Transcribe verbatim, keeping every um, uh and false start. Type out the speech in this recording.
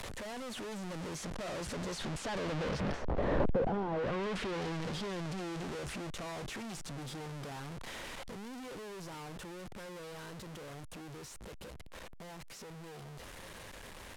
For it is reasonably supposed that this would settle the business. But I, only feeling that here indeed were a few tall trees to be hewn down, immediately resolved to work my way on to Dora through this thicket, axe in hand.